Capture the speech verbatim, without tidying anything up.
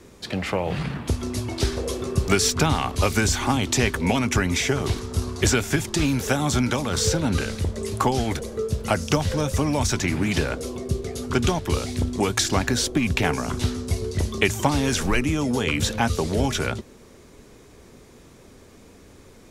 control. The star of this high-tech monitoring show is a fifteen thousand dollar cylinder called a Doppler velocity reader. The Doppler works like a speed camera. It fires radio waves at the water